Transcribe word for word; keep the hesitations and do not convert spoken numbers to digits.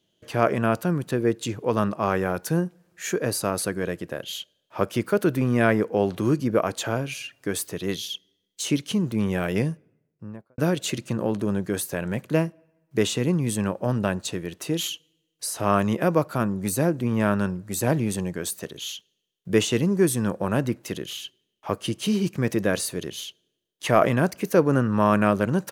Kainata müteveccih olan ayatı şu esasa göre gider. Hakikat-ı dünyayı olduğu gibi açar, gösterir. Çirkin dünyayı ne kadar çirkin olduğunu göstermekle beşerin yüzünü ondan çevirtir, saniye bakan güzel dünyanın güzel yüzünü gösterir. Beşerin gözünü ona diktirir. Hakiki hikmeti ders verir. Kainat kitabının manalarını